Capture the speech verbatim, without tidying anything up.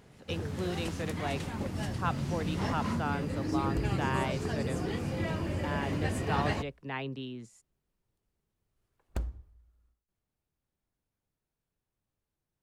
including sort of like top forty pop songs alongside sort of uh, nostalgic nineties.